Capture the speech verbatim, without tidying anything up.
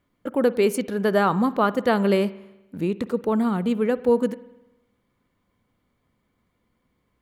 கூட பேசிட்டு இருந்தத அம்மா பாத்துட்டாங்களே, வீட்டுக்கு போனா அடி விழப் போகுது.